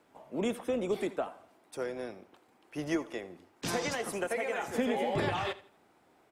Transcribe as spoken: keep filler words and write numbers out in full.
우리 숙소에는 이것도 있다. 저희는 비디오 게임기. 세 개나 있습니다. 세 개나. 세 개.